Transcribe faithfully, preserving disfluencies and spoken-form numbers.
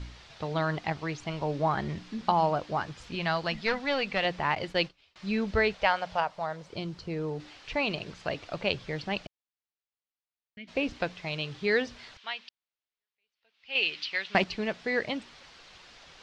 to learn every single one mm-hmm. all at once. You know, like you're really good at that. Is like you break down the platforms into trainings. Like, okay, here's my Facebook training. Here's my Facebook page. Here's my tune up for your Instagram.